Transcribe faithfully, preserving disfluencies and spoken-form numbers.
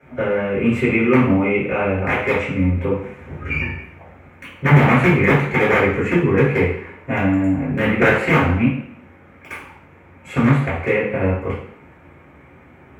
eh, inserirlo noi eh, a piacimento. Andiamo a seguire tutte le varie procedure che eh, nei diversi anni sono state eh, portate